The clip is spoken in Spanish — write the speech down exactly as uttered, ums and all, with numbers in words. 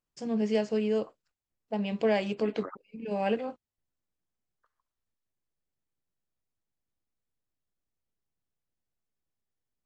Eso no sé si has oído también por ahí, por tu pueblo o algo.